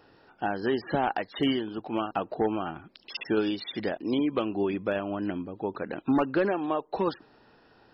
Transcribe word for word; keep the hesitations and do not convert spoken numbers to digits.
zai sa a ce yanzu kuma a koma shiyoyi shida. Ni ban goyi bayan wannan ba ko kaɗan. Maganan ma cost